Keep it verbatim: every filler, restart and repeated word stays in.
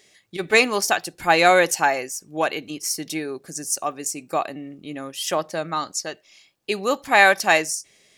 your brain will start to prioritize what it needs to do because it's obviously gotten, you know, shorter amounts. But it will prioritize